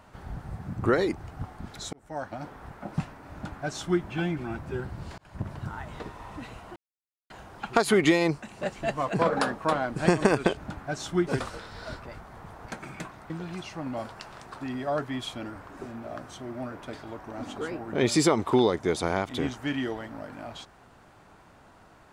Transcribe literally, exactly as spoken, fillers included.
Great. So far, huh? That's Sweet Jane right there. Hi. Hi, Sweet Jane. She's my partner in crime. Hang on to this. That's Sweet Jane. Okay. He's from uh, the R V center, and uh, so we wanted to take a look around. So great. When you see something cool like this, I have to. And he's videoing right now.